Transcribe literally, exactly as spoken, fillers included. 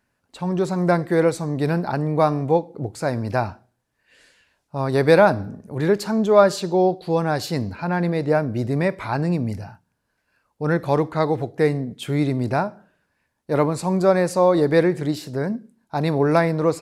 청주상당교회를 섬기는 안광복 목사입니다. 어, 예배란 우리를 창조하시고 구원하신 하나님에 대한 믿음의 반응입니다. 오늘 거룩하고 복된 주일입니다. 여러분 성전에서 예배를 드리시든 아니면 온라인으로